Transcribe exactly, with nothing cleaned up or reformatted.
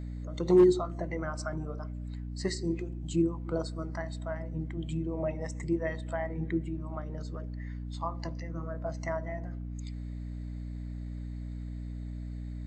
तो जब ये सॉल्व करने में आसानी होगा। Six into zero plus one था square into zero minus three था square into zero minus one. Solve करते हैं तो हमारे पास क्या आ जाएगा,